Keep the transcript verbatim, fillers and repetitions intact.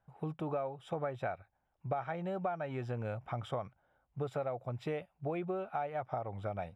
हुलथुगाव सबायझार बाहायनो बानायो जोङो फांसन बोसोराव खनसे बयबो आइ आफा रंजानाय।